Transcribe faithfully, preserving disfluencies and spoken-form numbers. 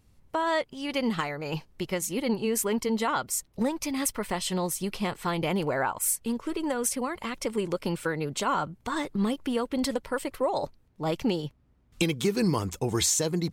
But you didn't hire me because you didn't use LinkedIn Jobs. LinkedIn has professionals you can't find anywhere else, including those who aren't actively looking for a new job, but might be open to the perfect role, like me. In a given month, over seventy